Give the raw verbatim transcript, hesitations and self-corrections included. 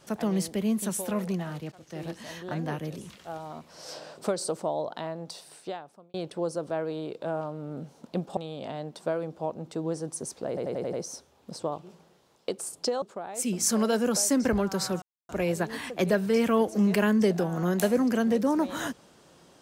È stata un'esperienza straordinaria poter andare lì. First of all, and yeah, for me it was a very um, important and very important to visit this place as well. It's still pride. Sì, sono davvero sempre molto sorpresa. È davvero un grande dono, è davvero un grande dono.